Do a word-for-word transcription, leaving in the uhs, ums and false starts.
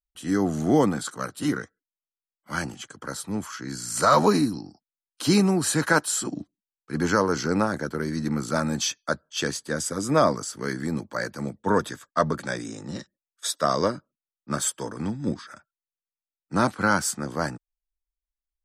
ее вон из квартиры. Ванечка, проснувшись, завыл, кинулся к отцу. Прибежала жена, которая, видимо, за ночь отчасти осознала свою вину, поэтому против обыкновения встала на сторону мужа. Напрасно, Вань.